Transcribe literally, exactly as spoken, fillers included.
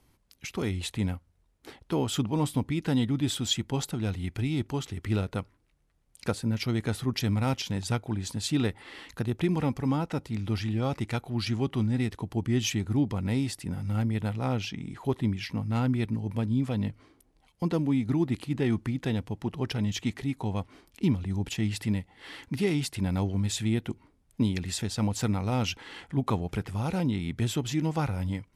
Što je istina? To sudbonosno pitanje ljudi su si postavljali i prije i poslije Pilata. Kad se na čovjeka sruče mračne, zakulisne sile, kad je primoran promatrati ili doživljavati kako u životu nerijetko pobjeđuje gruba neistina, namjerna laž i hotimično, namjerno obmanjivanje, onda mu i grudi kidaju pitanja poput očajničkih krikova: ima li uopće istine? Gdje je istina na ovome svijetu? Nije li sve samo crna laž, lukavo pretvaranje i bezobzirno varanje?